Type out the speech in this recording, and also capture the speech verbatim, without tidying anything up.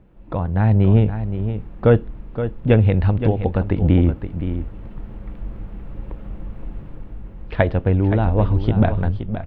ก่อนหน้านี้ก็ก็ยังเห็นทำตัวปกติดีใครจะไปรู้ล่ะว่าเขาคิดแบบนั้น